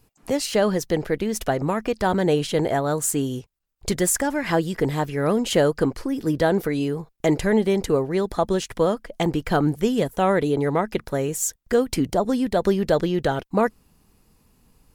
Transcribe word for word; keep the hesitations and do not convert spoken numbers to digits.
This show has been produced by Market Domination, L L C. To discover how you can have your own show completely done for you and turn it into a real published book and become the authority in your marketplace, go to w w w dot market